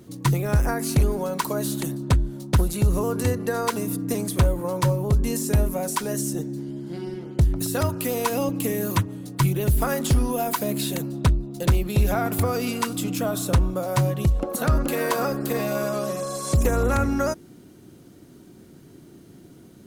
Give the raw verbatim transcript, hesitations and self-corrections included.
Think I ask you one question. Would you hold it down if things were wrong, or would this serve as lesson? It's okay, okay, oh. You didn't find true affection, and it be hard for you to trust somebody. It's okay, okay, oh. Girl, I know